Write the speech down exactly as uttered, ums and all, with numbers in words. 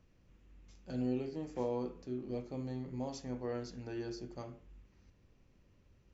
and we're looking forward to welcoming more Singaporeans in the years to come